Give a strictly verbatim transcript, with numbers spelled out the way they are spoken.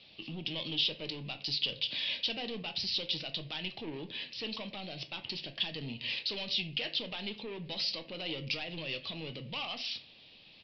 who do not know Shepherd Hill Baptist Church. Shepherd Hill Baptist Church is at Obanikoro, same compound as Baptist Academy. So once you get to Obanikoro bus stop, whether you're driving or you're coming with the bus,